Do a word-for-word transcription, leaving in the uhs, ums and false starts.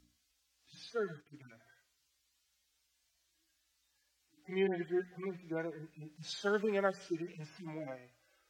serve together. Community group coming together and serving in our city in some way